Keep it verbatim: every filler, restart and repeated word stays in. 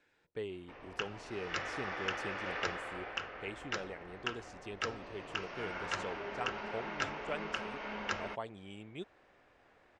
被吴宗宪宪哥签进了公司，培训了两年多的时间，终于推出了个人的首张同名专辑。好，欢迎 Music。